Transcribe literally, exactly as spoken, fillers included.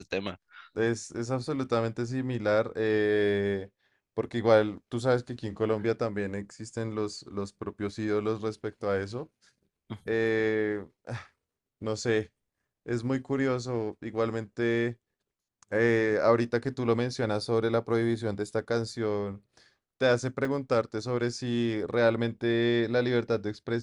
el tema. Es, es absolutamente similar, eh, porque igual tú sabes que aquí en Colombia también existen los, los propios ídolos respecto a eso. Eh, no sé, es muy curioso. Igualmente, eh, ahorita que tú lo mencionas sobre la prohibición de esta canción, te hace preguntarte sobre si realmente la libertad de expresión